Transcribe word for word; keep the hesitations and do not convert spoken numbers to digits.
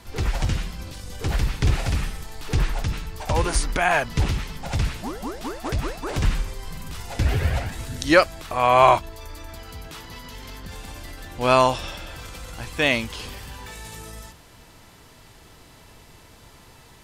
Oh, this is bad. Yep. Ah. Uh, well, I think